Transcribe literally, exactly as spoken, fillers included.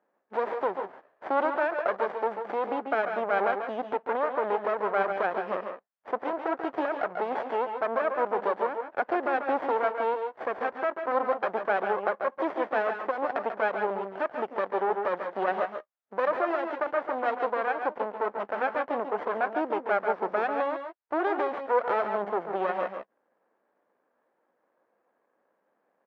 Justice Suryakant और justice J B Pardiwala की टिप्पणियों को लेकर विवाद जारी है। सुप्रीम कोर्ट के खिलाफ अब देश के पंद्रह पूर्व जजों, अखिल भारतीय सेवा के सतहत्तर पूर्व अधिकारियों और पच्चीस रिटायर्ड सैन्य अधिकारियों ने खत लिखकर विरोध दर्ज किया है। दरअसल याचिका पर सुनवाई के दौरान सुप्रीम कोर्ट ने कहा था कि नुपुर शर्मा की बेकाबू जुबान ने पूरे देश को आग में झोंक दिया है।